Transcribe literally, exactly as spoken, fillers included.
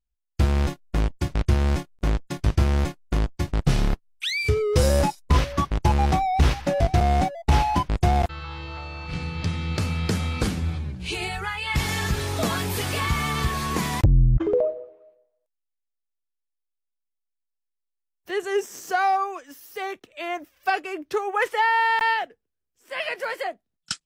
This is so sick and fucking twisted! Sick and twisted!